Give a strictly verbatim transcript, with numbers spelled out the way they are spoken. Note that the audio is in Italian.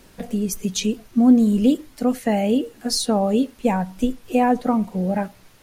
artistici, monili, trofei, vassoi, piatti e altro ancora.